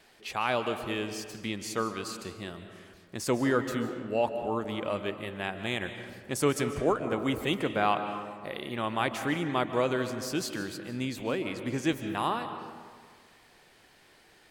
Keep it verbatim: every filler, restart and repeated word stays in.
child of his to be in service to him. And so we are to walk worthy of it in that manner. And so it's important that we think about, you know, am I treating my brothers and sisters in these ways? Because if not,